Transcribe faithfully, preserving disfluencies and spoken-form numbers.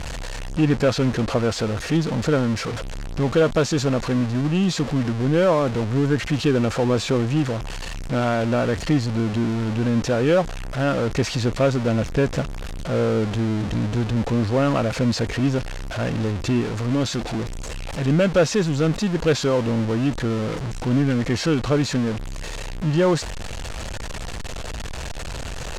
Et les personnes qui ont traversé la crise ont fait la même chose. Donc elle a passé son après-midi au lit, secouille de bonheur. Donc je vous expliquer dans la formation vivre la, la, la crise de, de, de l'intérieur, hein, euh, qu'est-ce qui se passe dans la tête euh, de, de, de, d'un conjoint à la fin de sa crise. Hein, il a été vraiment secoué. Elle est même passée sous antidépresseur, donc vous voyez que qu'on est dans quelque chose de traditionnel. Il y a aussi